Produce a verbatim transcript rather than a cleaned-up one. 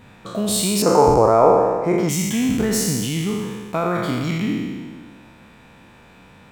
Consciência corporal, requisito imprescindível para o equilíbrio